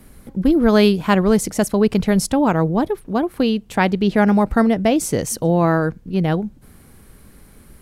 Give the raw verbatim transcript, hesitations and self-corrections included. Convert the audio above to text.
We really had a really successful weekend here in Stillwater. What if what if we tried to be here on a more permanent basis? Or, you know,